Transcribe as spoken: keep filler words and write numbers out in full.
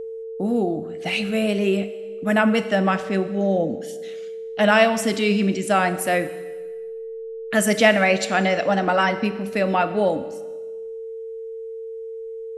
oh, they really, when I'm with them, I feel warmth. And I also do human design. So as a generator, I know that when I'm aligned, people feel my warmth.